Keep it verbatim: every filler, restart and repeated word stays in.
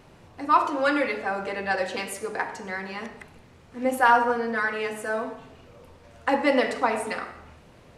I've often wondered if I would get another chance to go back to Narnia. I miss Aslan and Narnia so. I've been there twice now.